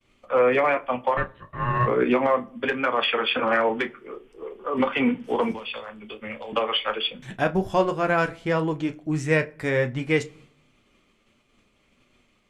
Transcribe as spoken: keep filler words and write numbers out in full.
Яңа яктан карап, яңа белемнәр ачыр өчен ул бик мөһим урын булачак инде безнең алдагы эшләр өчен. Ә бу халыкара археологик үзәк дигәч